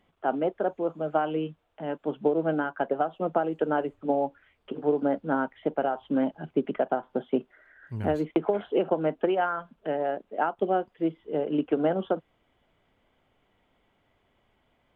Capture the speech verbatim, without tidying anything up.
τα μέτρα που έχουμε βάλει, πώς μπορούμε να κατεβάσουμε πάλι τον αριθμό και μπορούμε να ξεπεράσουμε αυτή την κατάσταση. Yes. Δυστυχώς έχουμε τρία άτομα, τρεις ηλικιωμένους